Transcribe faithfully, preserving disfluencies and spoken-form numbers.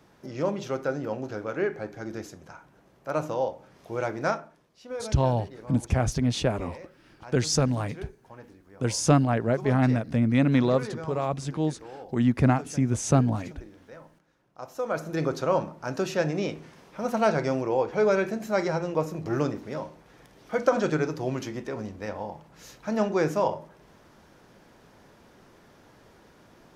위험이 줄었다는 연구 결과를 발표하기도 했습니다. 따라서 고혈압이나 It's tall and it's casting a shadow. There's sunlight. There's sunlight right behind that thing. The enemy loves to put obstacles where you cannot see the sunlight. 앞서 말씀드린 것처럼 안토시아닌이 항산화 작용으로 혈관을 튼튼하게 하는 것은 물론이고요. 혈당 조절에도 도움을 주기 때문인데요. 한 연구에서